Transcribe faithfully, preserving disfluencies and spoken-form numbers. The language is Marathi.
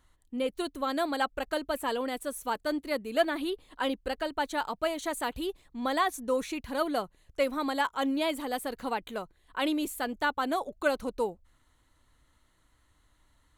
नेतृत्वानं मला प्रकल्प चालवण्याचं स्वातंत्र्य दिलं नाही आणि प्रकल्पाच्या अपयशासाठी मलाच दोषी ठरवलं तेव्हा मला अन्याय झाल्यासारखं वाटलं आणि मी संतापानं उकळत होतो.